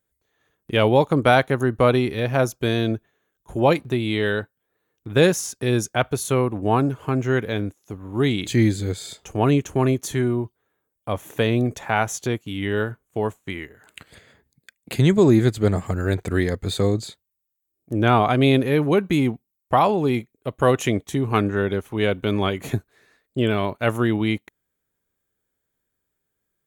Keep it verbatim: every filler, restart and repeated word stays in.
Yeah, welcome back, everybody. It has been quite the year. This is episode one hundred three. Jesus. twenty twenty-two, a fantastic year for fear. Can you believe it's been one hundred three episodes? No, I mean, it would be probably approaching two hundred if we had been like, you know, every week.